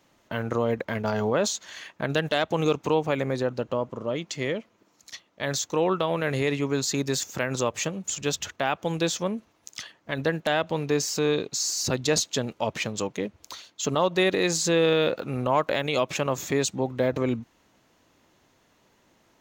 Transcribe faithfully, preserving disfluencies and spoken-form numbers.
Android and iOS, and then tap on your profile image at the top right here and scroll down, and here you will see this friends option. So just tap on this one and then tap on this uh, suggestion options. Okay, so now there is uh, not any option of Facebook that will